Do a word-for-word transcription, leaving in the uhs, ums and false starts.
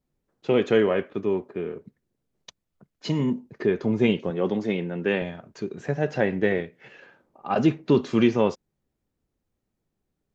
저희 저희 와이프도 그 친 그 동생이 있거든요. 여동생이 있는데 두 세 살 차이인데 아직도 둘이서